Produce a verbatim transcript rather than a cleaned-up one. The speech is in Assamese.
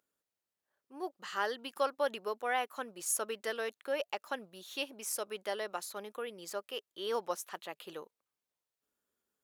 মোক ভাল বিকল্প দিব পৰা এখন বিশ্ববিদ্যালয়তকৈ এখন বিশেষ বিশ্ববিদ্যালয় বাছনি কৰি নিজকে এই অৱস্থাত ৰাখিলোঁ।